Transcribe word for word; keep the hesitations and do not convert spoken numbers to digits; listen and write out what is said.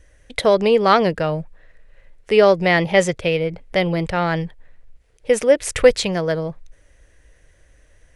"You told me long ago." The old man hesitated, then went on, his lips twitching a little.